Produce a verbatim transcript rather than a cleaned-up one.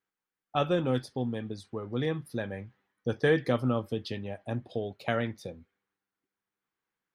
Other notable members were William Fleming, the third Governor of Virginia, and Paul Carrington.